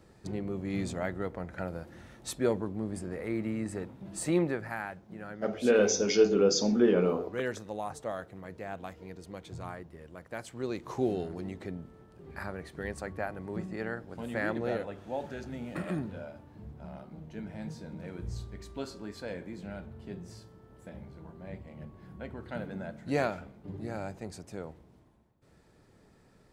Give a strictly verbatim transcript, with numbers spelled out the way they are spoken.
Disney movies, or I grew up on kind of the Spielberg movies of the eighties. It seemed to have had, you know, I remember seeing la sagesse de l'Assemblée, alors. Raiders of the Lost Ark and my dad liking it as much as I did. Like, that's really cool when you can have an experience like that in a movie theater with when a family. You read about it, like Walt Disney and uh, um, Jim Henson, they would explicitly say these are not kids' things that we're making, and I think we're kind of in that tradition. Yeah, yeah, I think so too.